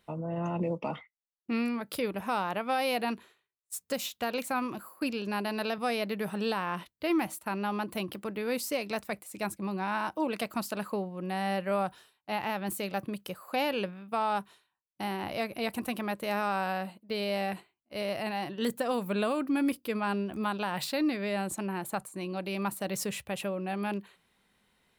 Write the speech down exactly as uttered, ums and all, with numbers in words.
med allihopa. Mm, vad kul att höra. Vad är den största liksom, skillnaden eller vad är det du har lärt dig mest, Hanna, om man tänker på, du har ju seglat faktiskt i ganska många olika konstellationer och eh, även seglat mycket själv. Vad, eh, jag, jag kan tänka mig att det är, det är en, lite overload med mycket man, man lär sig nu i en sån här satsning och det är massa resurspersoner, men